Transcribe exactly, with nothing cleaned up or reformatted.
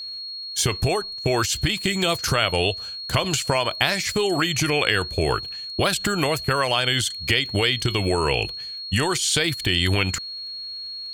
Support for Speaking of Travel comes from Asheville Regional Airport, Western North Carolina's gateway to the world. Your safety when